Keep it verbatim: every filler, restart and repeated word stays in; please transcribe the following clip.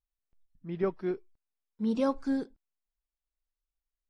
魅力、魅力。